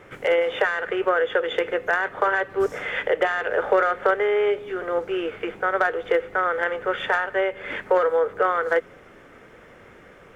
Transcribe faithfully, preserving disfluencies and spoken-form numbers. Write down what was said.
شرقی بارش‌ها به شکل برف خواهد بود. در خراسان جنوبی، سیستان و بلوچستان، همینطور شرق هرمزگان و